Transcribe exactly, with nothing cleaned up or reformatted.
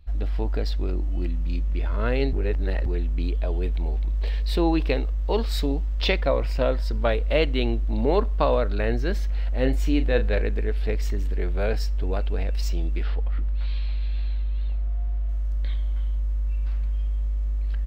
the focus will, will be behind, retina will be a with movement. So we can also check ourselves by adding more power lenses and see that the red reflex is reversed to what we have seen before.